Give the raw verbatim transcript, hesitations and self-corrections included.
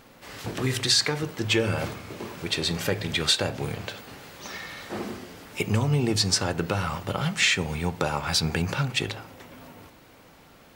We've discovered the germ which has infected your stab wound. It normally lives inside the bowel, but I'm sure your bowel hasn't been punctured.